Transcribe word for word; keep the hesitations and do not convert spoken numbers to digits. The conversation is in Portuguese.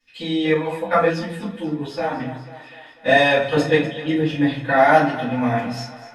que eu vou focar mesmo no futuro, sabe? É, perspectivas de mercado e tudo mais.